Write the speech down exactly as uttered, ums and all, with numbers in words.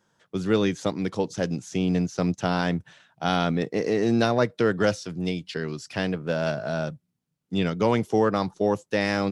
was really something the Colts hadn't seen in some time. Um, and I like their aggressive nature. It was kind of a, a you know, going forward on fourth down,